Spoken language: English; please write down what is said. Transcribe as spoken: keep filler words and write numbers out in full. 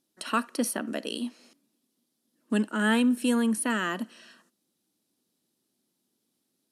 talk to somebody. When I'm feeling sad,